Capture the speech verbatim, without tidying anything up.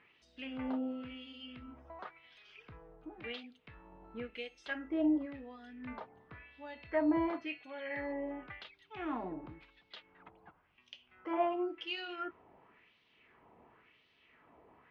Explain. When you get something you want, what the magic word? Oh. Thank you.